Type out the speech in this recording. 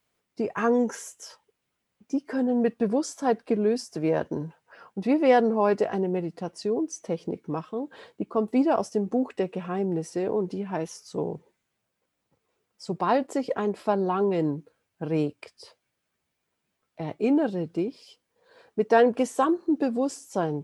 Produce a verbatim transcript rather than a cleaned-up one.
die Angst, die können mit Bewusstheit gelöst werden. Und wir werden heute eine Meditationstechnik machen, die kommt wieder aus dem Buch der Geheimnisse und die heißt so: Sobald sich ein Verlangen regt, erinnere dich mit deinem gesamten Bewusstsein